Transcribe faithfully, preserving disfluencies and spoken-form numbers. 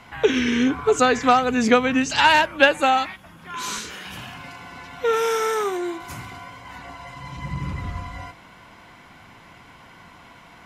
Was soll ich machen? Ich komme nicht. Ah, er hat ein Messer.